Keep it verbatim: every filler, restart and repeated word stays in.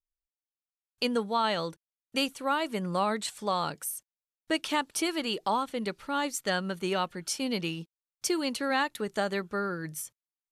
In the wild, they thrive in large flocks, but captivity often deprives them of the opportunity to interact with other birds.